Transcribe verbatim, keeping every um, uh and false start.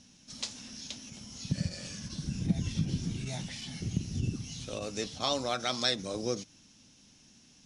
Action, reaction. So they found what am I Bhagavad